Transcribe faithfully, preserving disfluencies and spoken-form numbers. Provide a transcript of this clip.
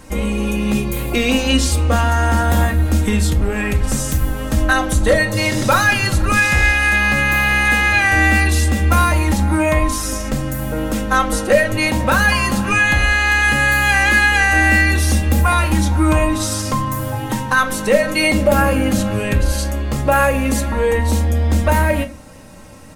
He is by His grace. I'm standing by His grace, by His grace. I'm standing by His grace, by His grace. I'm standing by His grace, by His grace, by His